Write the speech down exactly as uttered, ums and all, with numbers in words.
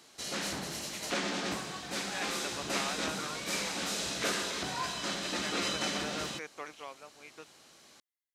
थोड़ी प्रॉब्लम हुई तो